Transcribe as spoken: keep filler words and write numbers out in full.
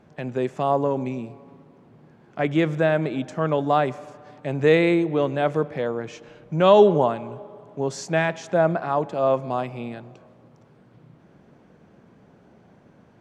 and they follow me. I give them eternal life, and they will never perish. No one will snatch them out of my hand.